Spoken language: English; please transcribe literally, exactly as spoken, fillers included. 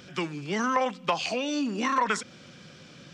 the world, the whole world is